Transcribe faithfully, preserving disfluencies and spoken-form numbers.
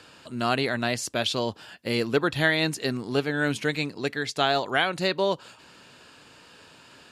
Naughty or Nice special, a libertarians in living rooms drinking liquor style roundtable.